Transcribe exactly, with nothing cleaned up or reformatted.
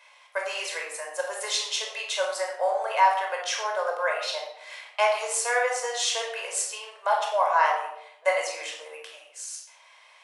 For these reasons, a physician should be chosen only after mature deliberation, and his services should be esteemed much more highly than is usually the case.